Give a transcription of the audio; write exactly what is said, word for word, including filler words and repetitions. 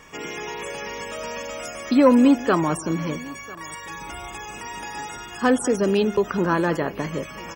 ये उम्मीद का मौसम है। हल से जमीन को खंगाला जाता है।